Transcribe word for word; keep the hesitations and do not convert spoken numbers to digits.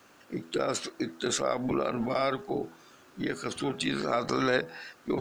इक्तिसाबुल अनवार को ये खसूसी हासिल है कि